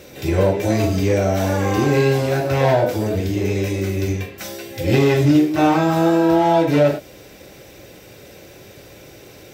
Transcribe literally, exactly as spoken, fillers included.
Yomweya ya nobunye Elimaya